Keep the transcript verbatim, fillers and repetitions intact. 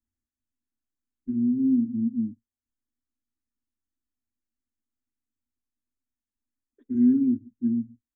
อืมอืมๆอืมอืม